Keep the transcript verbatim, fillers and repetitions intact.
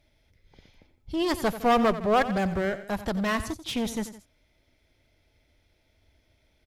He is a former board member of the Massachusetts